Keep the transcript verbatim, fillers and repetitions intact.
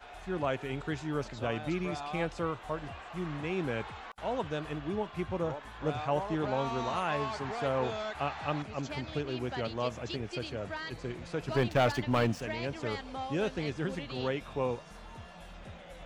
your life. It increases your risk of diabetes, cancer, heart, you name it, all of them. And we want people to live healthier, longer lives. And so uh, I'm, I'm completely with you. I love, I think it's such a, it's a, such a fantastic mindset answer. The other thing is there's a great quote